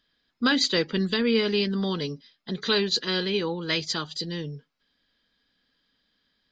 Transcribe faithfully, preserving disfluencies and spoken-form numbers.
Most open very early in the morning and close early or late afternoon.